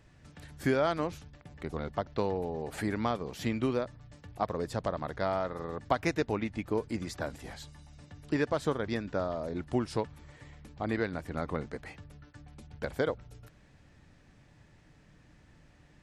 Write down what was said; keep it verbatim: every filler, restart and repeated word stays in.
Ciudadanos, que con el pacto firmado, sin duda, aprovecha para marcar paquete político y distancias. Y de paso revienta el pulso a nivel nacional con el P P. Tercero.